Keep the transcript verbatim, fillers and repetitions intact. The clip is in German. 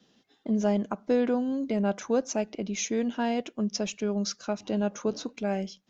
In seinen Abbildungen der Natur zeigt er die Schönheit und Zerstörungskraft der Natur zugleich.